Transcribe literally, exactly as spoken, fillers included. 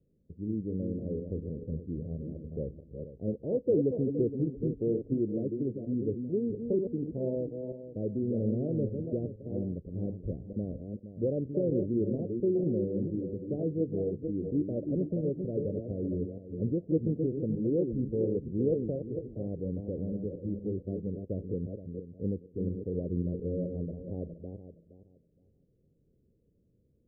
If you leave your name, I will take it and thank you on the show. I'm also looking for a few people who would like to receive a free coaching call by being an anonymous guest on the podcast. Now, what I'm saying is we would not say your name, we would disguise your voice, we would leave out anything that could identify you. I'm just looking for some real people with real practice problems that want to get through forty-five minute sessions in exchange for letting my air on the podcast.